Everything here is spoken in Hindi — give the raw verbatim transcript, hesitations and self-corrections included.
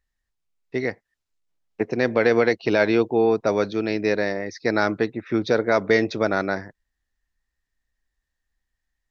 ठीक है। इतने बड़े बड़े खिलाड़ियों को तवज्जो नहीं दे रहे हैं इसके नाम पे कि फ्यूचर का बेंच बनाना है।